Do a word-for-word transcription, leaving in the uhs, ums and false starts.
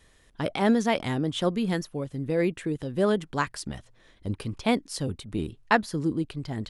I am as I am, and shall be henceforth in very truth a village blacksmith, and content so to be, absolutely content,